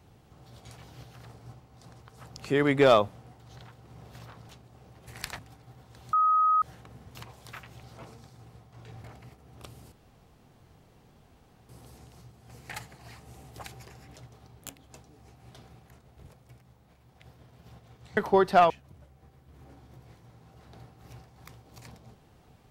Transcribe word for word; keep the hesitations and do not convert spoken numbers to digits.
Here we go. Quartile.